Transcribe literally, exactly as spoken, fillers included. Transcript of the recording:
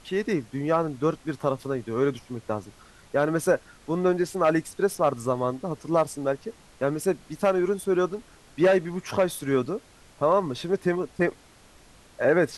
Türkiye değil, dünyanın dört bir tarafına gidiyor. Öyle düşünmek lazım. Yani mesela bunun öncesinde AliExpress vardı zamanında, hatırlarsın belki. Yani mesela bir tane ürün söylüyordun, bir ay, bir buçuk ay sürüyordu. Tamam mı? Şimdi tem, tem- evet,